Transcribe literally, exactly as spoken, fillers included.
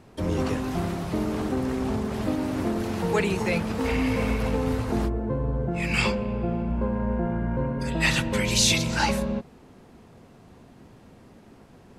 Me again. What do you think? You know, I led a pretty shitty life.